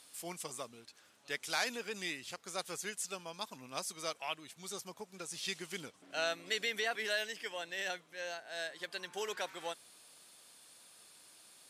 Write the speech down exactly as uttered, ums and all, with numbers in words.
Phone versammelt. Der kleine René, ich habe gesagt, was willst du denn mal machen? Und dann hast du gesagt, oh du, ich muss erst mal gucken, dass ich hier gewinne. Ähm, nee, B M W habe ich leider nicht gewonnen. Nee, hab, äh, ich habe dann den Polo Cup gewonnen.